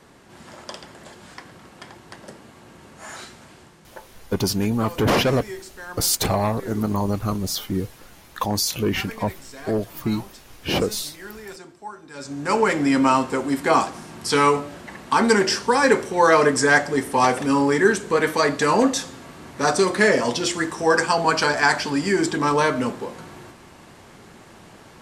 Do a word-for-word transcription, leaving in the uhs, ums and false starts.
It is named after Shelup, a star in the northern hemisphere constellation of Ophiuchus. Nearly as important as knowing the amount that we've got. So I'm going to try to pour out exactly five milliliters, but if I don't, that's okay. I'll just record how much I actually used in my lab notebook.